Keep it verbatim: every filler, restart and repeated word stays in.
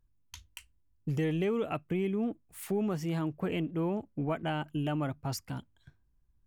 nder lewru Aprilu fuu Masiihanko'en ɗo waɗa lamar Paska.